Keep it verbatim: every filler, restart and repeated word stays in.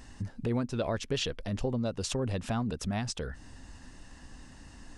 They went to the archbishop and told him that the sword had found its master.